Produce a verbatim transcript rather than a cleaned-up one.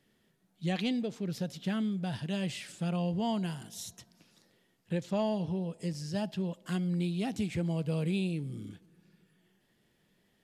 یقین به فرصت کم بهرش فراوان است. رفاه و عزت و امنیتی که ما داریم